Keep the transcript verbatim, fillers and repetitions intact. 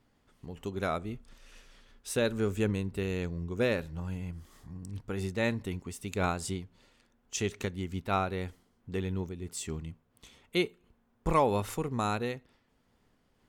molto gravi, serve ovviamente un governo e il presidente in questi casi cerca di evitare delle nuove elezioni e prova a formare